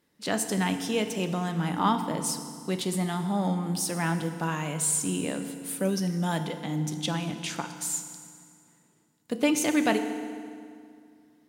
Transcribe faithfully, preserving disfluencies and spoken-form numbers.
Just an IKEA table in my office, which is in a home surrounded by a sea of frozen mud and giant trucks. But thanks to everybody...